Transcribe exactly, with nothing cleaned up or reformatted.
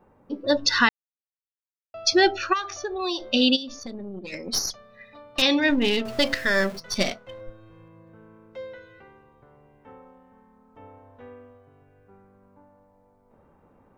of tire to approximately eighty centimeters and removed the curved tip.